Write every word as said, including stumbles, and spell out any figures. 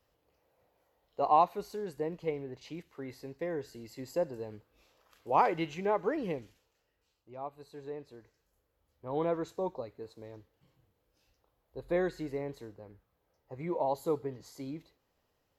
The officers then came to the chief priests and Pharisees, who said to them, "Why did you not bring him?" The officers answered, "No one ever spoke like this man." The Pharisees answered them, "Have you also been deceived?